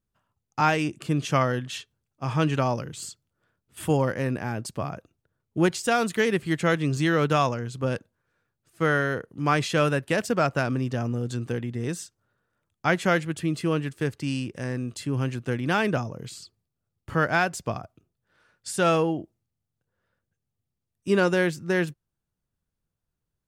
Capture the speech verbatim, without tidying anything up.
I can charge one hundred dollars for an ad spot, which sounds great if you're charging zero dollars, but for my show that gets about that many downloads in thirty days, I charge between two hundred fifty dollars and two hundred thirty-nine dollars per ad spot. So, you know, there's there's